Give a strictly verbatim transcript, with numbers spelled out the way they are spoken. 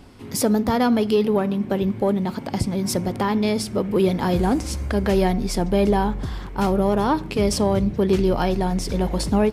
Samantala, may gale warning pa rin po na nakataas ngayon sa Batanes, Babuyan Islands, Cagayan, Isabela, Aurora, Quezon, Polillo Islands, Ilocos Norte,